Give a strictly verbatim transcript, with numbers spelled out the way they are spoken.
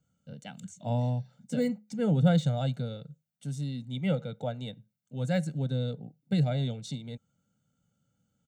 的这样子。哦，这边这边我突然想到一个，就是里面有一个观念，我在我的被讨厌的勇气里面，